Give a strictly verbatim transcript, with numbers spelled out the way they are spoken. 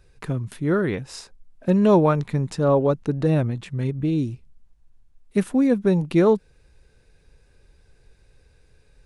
become furious, and no one can tell what the damage may be. If we have been guilty